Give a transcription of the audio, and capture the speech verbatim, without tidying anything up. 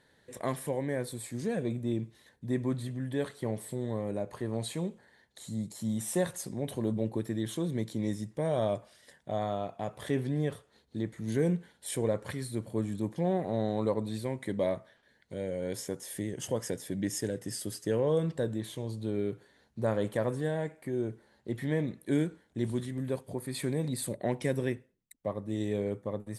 être informé à ce sujet avec des, des bodybuilders qui en font euh, la prévention, qui, qui certes montrent le bon côté des choses, mais qui n'hésitent pas à, à, à prévenir les plus jeunes sur la prise de produits dopants en leur disant que bah euh, ça te fait, je crois que ça te fait baisser la testostérone, t'as des chances de d'arrêt cardiaque, euh, et puis même eux, les bodybuilders professionnels, ils sont encadrés par des, euh, par des